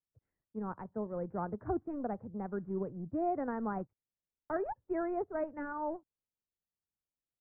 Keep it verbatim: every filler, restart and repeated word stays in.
you know, I feel really drawn to coaching, but I could never do what you did. And I'm like, are you serious right now?